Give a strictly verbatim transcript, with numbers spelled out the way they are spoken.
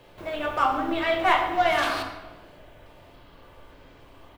ในกระเป๋ามันมี ไอแพด ด้วยอ่ะ